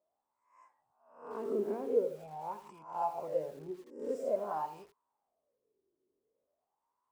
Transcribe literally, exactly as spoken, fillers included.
Al contrario di molti papa moderni, queste ali